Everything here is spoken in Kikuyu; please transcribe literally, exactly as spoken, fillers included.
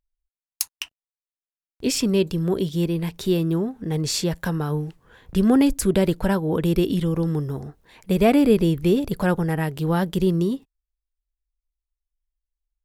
Ici nĩ ndimũ igĩrĩ na kĩenyũ na nĩ cia Kamau. Ndimũ nĩ itunda rĩkoragwo rĩrĩ irũrũ mũno. Rĩrĩa rĩrĩ rĩthĩ rĩkoragwo na rangi wa ngirini.